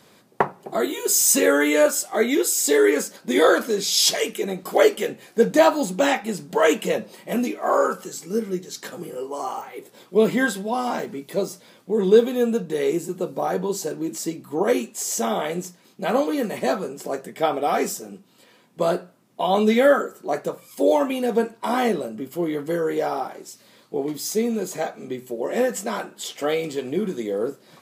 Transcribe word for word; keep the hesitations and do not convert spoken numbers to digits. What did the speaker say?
Are you serious? Are you serious? The earth is shaking and quaking. The devil's back is breaking. And the earth is literally just coming alive. Well, here's why. Because we're living in the days that the Bible said we'd see great signs, not only in the heavens, like the comet Ison, but on the earth, like the forming of an island before your very eyes. Well, we've seen this happen before, and it's not strange and new to the earth.